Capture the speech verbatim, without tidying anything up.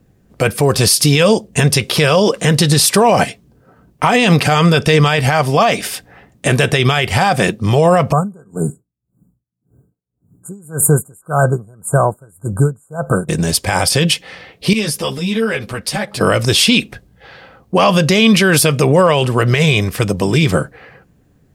but for to steal and to kill and to destroy. I am come that they might have life, and that they might have it more abundantly. Jesus is describing himself as the good shepherd. In this passage, he is the leader and protector of the sheep, while the dangers of the world remain for the believer.